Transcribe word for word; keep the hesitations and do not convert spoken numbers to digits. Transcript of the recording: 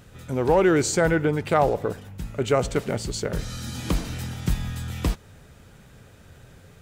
And the rotor is centered in the caliper. Adjust if necessary.